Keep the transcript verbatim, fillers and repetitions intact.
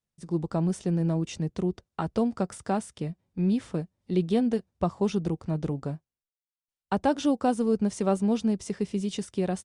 глубокомысленный научный труд о том, как сказки, мифы, легенды похожи друг на друга. А также указывают на всевозможные психофизические расстройства,